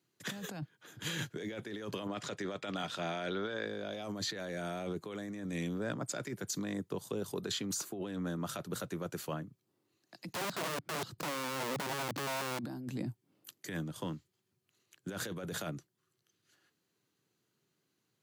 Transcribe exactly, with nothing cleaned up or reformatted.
והגעתי להיות רמת חטיבת הנחל, והיה מה שהיה, וכל העניינים, ומצאתי את עצמי תוך חודשים ספורים מח"ט בחטיבת אפרים. הייתה לך פחת באנגליה. כן, נכון. זה אחרי בד אחד.